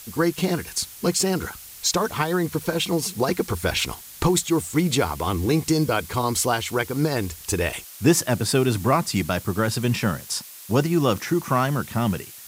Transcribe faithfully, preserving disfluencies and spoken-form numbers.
Great candidates, like Sandra. Start hiring professionals like a professional. Post your free job on linkedin dot com slash recommend today. This episode is brought to you by Progressive Insurance. Whether you love true crime or comedy,